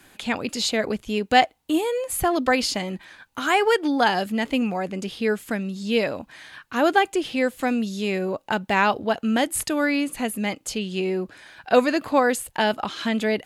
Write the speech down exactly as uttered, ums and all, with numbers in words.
Can't wait to share it with you. But in celebration, I would love nothing more than to hear from you. I would like to hear from you about what Mud Stories has meant to you over the course of one hundred